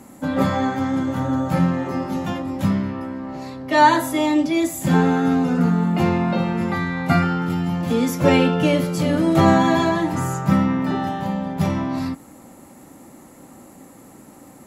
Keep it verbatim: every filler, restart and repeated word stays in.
God sent His Son, His great gift to us.